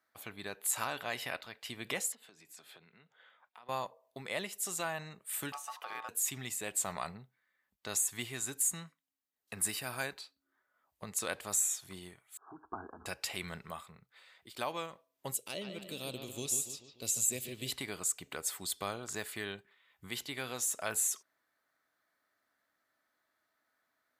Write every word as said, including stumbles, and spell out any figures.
wieder zahlreiche attraktive Gäste für sie zu finden. Aber um ehrlich zu sein, fühlt es sich gerade ziemlich seltsam an, dass wir hier sitzen, in Sicherheit und so etwas wie Fußball-Entertainment machen. Ich glaube, uns allen wird gerade bewusst, dass es sehr viel Wichtigeres gibt als Fußball, sehr viel Wichtigeres als